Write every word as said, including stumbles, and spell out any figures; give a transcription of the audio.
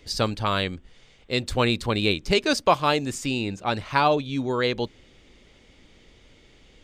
sometime in twenty twenty-eight. Take us behind the scenes on how you were able